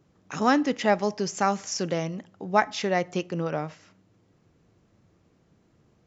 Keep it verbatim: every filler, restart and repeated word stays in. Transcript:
I want to travel to South Sudan what should I take note of